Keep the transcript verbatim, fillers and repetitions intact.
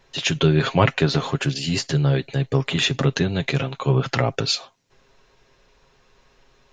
Ці чудові хмарки захочуть з'їсти навіть найпалкіші противники ранкових трапез.